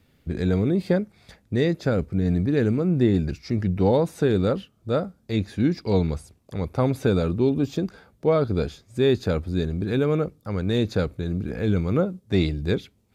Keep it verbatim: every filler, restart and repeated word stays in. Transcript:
bir elemanı iken n çarpı n'nin bir elemanı değildir. Çünkü doğal sayılarda eksi üç olmaz. Ama tam sayılarda olduğu için bu arkadaş z çarpı z'nin bir elemanı ama n çarpı n'nin bir elemanı değildir.